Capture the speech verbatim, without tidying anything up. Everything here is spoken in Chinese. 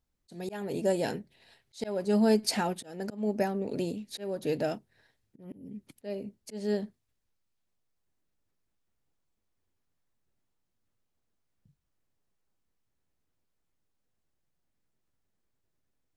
怎么样的一个人，所以我就会朝着那个目标努力。所以我觉得，嗯，对，就是